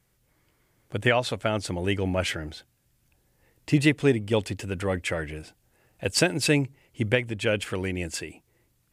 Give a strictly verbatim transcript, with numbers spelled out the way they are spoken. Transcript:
But they also found some illegal mushrooms. T J pleaded guilty to the drug charges. At sentencing, he begged the judge for leniency.